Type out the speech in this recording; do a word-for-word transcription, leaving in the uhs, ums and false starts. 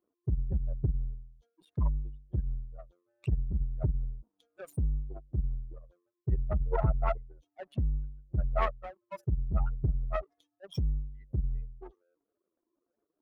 Ich komme nicht hin, ja. Ja, das ist so gut, ja. Den man so alleine. Ein Kind ist in der Dasein, was nicht mehr einfach kann. Entsteht jedem den Hummel.